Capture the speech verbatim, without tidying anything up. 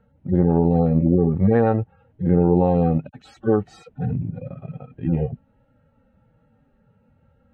You're going to rely on the word of man. You're going to rely on experts and, uh, you know,